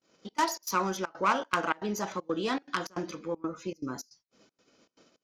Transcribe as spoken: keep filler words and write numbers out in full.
segons la qual els rabins afavorien els antropomorfismes.